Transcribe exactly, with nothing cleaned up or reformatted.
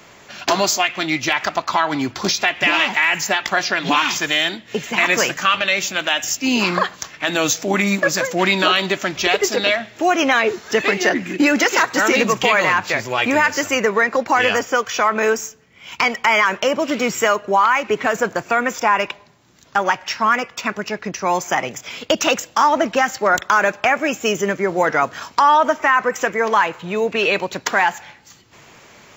Almost like when you jack up a car, when you push that down, yes. it adds that pressure and yes. locks it in. Exactly. And it's the combination of that steam and those forty, was it forty-nine different jets in there? forty-nine different jets. You just have to Darlene's see the before and after. You have to see the wrinkle part yeah. of the silk charmeuse. And, and I'm able to do silk. Why? Because of the thermostatic electronic temperature control settings. It takes all the guesswork out of every season of your wardrobe. All the fabrics of your life, you will be able to press